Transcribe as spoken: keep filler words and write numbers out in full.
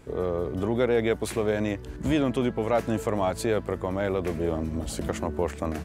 druga regija po Sloveniji. Vidim tudi povratne informacije, preko maila dobivam, si kakšno poštane.